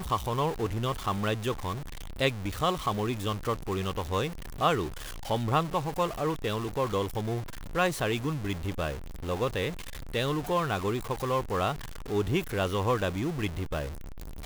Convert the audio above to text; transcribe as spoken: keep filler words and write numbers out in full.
শাসনৰ অধীনত সাম্ৰাজ্যখন এক বিশাল সামৰিক যন্ত্ৰত পৰিণত হয় আৰু সম্ভ্ৰান্তসকল আৰু তেওঁলোকৰ দলসমূহ প্ৰায় চাৰিগুণ বৃদ্ধি পায়, লগতে তেওঁলোকৰ নাগৰিকসকলৰ পৰা অধিক ৰাজহৰ দাবীও বৃদ্ধি পায়।